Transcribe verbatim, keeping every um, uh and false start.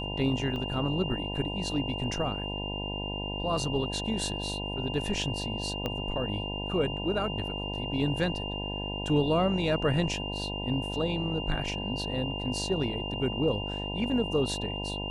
danger to the common liberty could easily be contrived. Plausible excuses for the deficiencies of the party could, without difficulty, be invented to alarm the apprehensions, inflame the passions, and conciliate the goodwill even of those states